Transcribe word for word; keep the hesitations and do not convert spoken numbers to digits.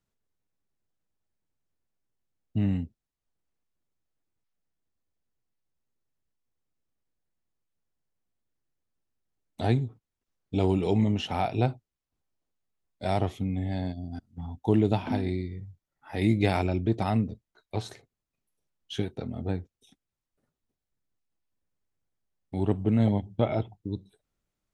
امم. ايوه. لو الام مش عاقله، اعرف ان هي ما هو كل ده حي... هيجي على البيت عندك اصلا، شئت ام ابيت. وربنا يوفقك.